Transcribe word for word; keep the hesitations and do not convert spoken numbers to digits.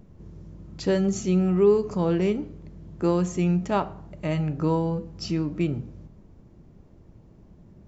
Cheng Xinru Colin Goh Sin Tub and Goh Qiu Bin